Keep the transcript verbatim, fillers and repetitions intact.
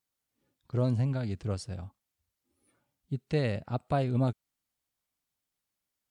그런 생각이 들었어요. 이때 아빠의 음악